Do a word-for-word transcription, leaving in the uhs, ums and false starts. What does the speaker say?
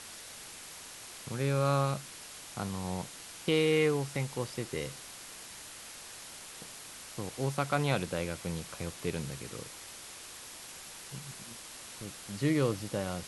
俺は、あの、経営を専攻してて、そう、大阪にある大学に通ってるんだけど、そう授業自体は